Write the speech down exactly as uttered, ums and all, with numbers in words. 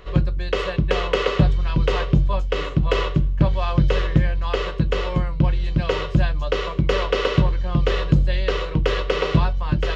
but the bitch said no. That's when I was like, well, fuck you, ho. Couple hours later here, knocked at the door, and what do you know? It's that motherfucking girl. Told her come in and stay a little bit, but the Wi-Fi's